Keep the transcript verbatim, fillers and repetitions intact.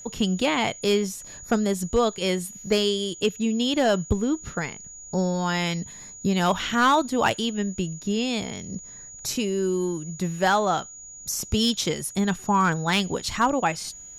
can get is from this book is they, if you need a blueprint on, you know, how do I even begin to develop speeches in a foreign language? How do I